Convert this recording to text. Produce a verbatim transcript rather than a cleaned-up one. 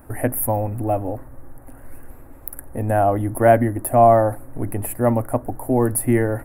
or headphone level. And now you grab your guitar, we can strum a couple chords here,